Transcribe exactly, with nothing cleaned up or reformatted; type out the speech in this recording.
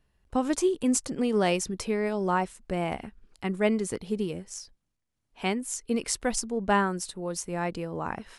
Poverty instantly lays material life bare and renders it hideous, hence inexpressible bounds towards the ideal life.